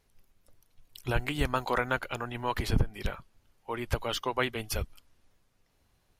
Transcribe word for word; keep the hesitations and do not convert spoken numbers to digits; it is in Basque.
Langile emankorrenak anonimoak izaten dira, horietako asko bai behintzat.